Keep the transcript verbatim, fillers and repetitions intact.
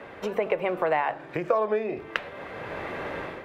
Did you think of him for that? He thought of me.